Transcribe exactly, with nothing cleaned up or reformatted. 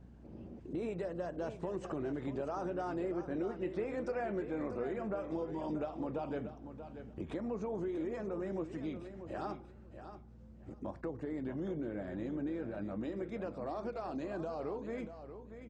Nee, dat, dat, dat sponsje heb ik daar gedaan hebben. En nooit niet tegen te rijden met de auto, omdat, omdat, omdat, omdat ik ken maar zoveel en daarmee moest ik. Ja? Ik mag toch tegen de muren rijden, meneer. En daarmee heb ik dat er aan gedaan, hè? En daar ook, hè?